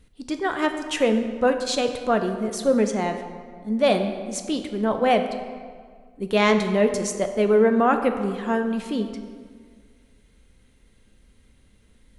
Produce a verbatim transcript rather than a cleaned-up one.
He did not have the trim, boat-shaped body that swimmers have, and then his feet were not webbed. The gander noticed that they were remarkably homely feet.